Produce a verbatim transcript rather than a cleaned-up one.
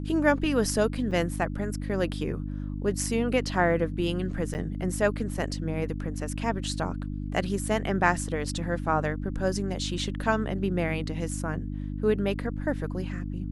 King Grumpy was so convinced that Prince Curlicue would soon get tired of being in prison and so consent to marry the Princess Cabbage Stalk that he sent ambassadors to her father proposing that she should come and be married to his son, who would make her perfectly happy.